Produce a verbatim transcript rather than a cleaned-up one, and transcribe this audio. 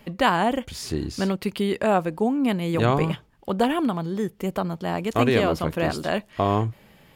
där. Precis. Men de tycker ju övergången är jobbig. Ja. Och där hamnar man lite i ett annat läge, ja, tänker jag som faktiskt. Förälder. Ja.